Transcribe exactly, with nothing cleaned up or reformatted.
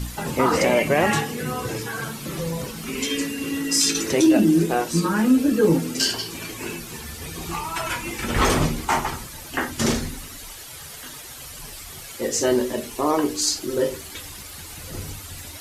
Here's the stand ground. Take that fast. Mind the door. It's an advanced lift